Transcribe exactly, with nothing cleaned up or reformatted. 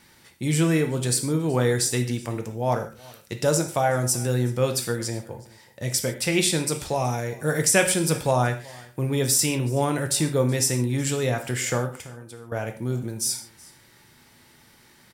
Usually it will just move away or stay deep under the water. It doesn't fire on civilian boats, for example. Expectations apply, or exceptions apply when we have seen one or two go missing, usually after sharp turns or erratic movements.